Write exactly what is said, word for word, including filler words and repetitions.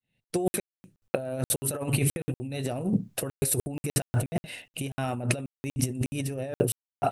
तो फिर सोच रहा हूँ कि फिर घूमने जाऊं थोड़े सुकून के साथ में कि हाँ मतलब मेरी जिंदगी जो है उसका